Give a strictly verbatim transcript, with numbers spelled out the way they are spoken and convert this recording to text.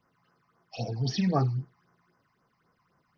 何老師問